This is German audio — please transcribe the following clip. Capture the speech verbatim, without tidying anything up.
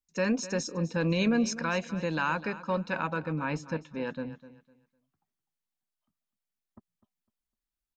des Unternehmens greifende Lage konnte aber gemeistert werden.